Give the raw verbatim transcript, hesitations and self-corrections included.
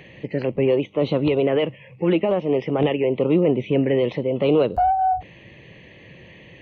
Fechas del periodista Xavier Benader, publicadas en el semanario Interviú en diciembre del setenta y nueve.